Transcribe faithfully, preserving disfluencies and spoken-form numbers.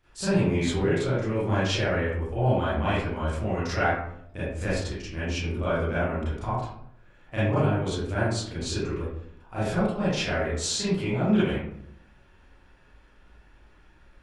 Saying these words, I drove my chariot with all my might at my former track, that vestige mentioned by the Baron de Cotte, and when I was advanced considerably, I felt my chariot sinking under me.